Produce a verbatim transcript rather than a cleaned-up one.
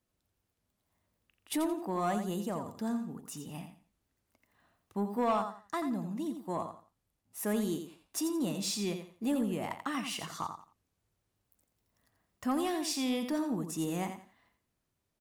中国也有端午节，不过按农历过，所以今年是六月二十号。同样是端午节，